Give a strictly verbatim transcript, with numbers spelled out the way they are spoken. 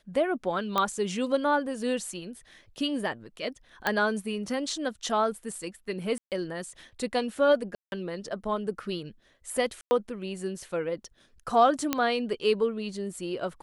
Thereupon, Master Juvenal des Ursins, king's advocate, announced the intention of Charles the Sixth in his illness to confer the government upon the Queen, set forth the reasons for it, called to mind the able regency of